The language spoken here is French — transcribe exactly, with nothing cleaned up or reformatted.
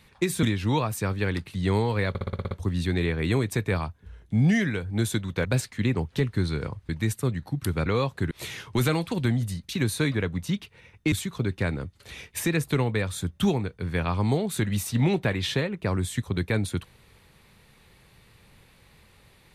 et ce les jours à servir les clients, réapprovisionner les rayons, et cetera. Nul ne se doute à basculer dans quelques heures. Le destin du couple va alors que le... Aux alentours de midi, puis le seuil de la boutique et le sucre de canne. Céleste Lambert se tourne vers Armand. Celui-ci monte à l'échelle car le sucre de canne se trouve